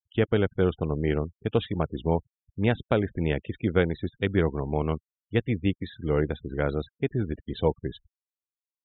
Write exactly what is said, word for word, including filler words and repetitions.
και απελευθέρωση των ομήρων και το σχηματισμό μιας Παλαιστινιακής κυβέρνησης εμπειρογνωμόνων για τη διοίκηση της Λωρίδας της Γάζας και της Δυτικής Όχθης.